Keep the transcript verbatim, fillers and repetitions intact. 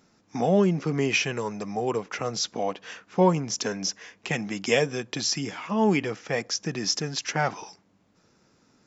More information on the mode of transport, for instance, can be gathered to see how it affects the distance traveled.